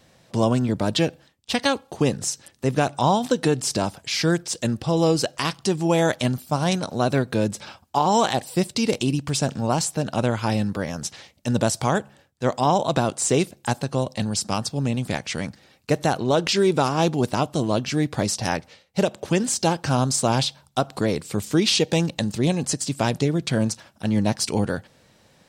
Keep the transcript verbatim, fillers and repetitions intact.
Blowing your budget? Check out Quince. They've got all the good stuff, shirts and polos, activewear, and fine leather goods, all at fifty to eighty percent less than other high-end brands. And the best part? They're all about safe, ethical, and responsible manufacturing. Get that luxury vibe without the luxury price tag. Hit up quince.com slash upgrade for free shipping and three sixty-five day returns on your next order.